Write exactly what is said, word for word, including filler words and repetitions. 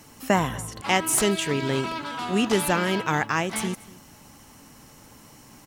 Fast. At CenturyLink, we design our I T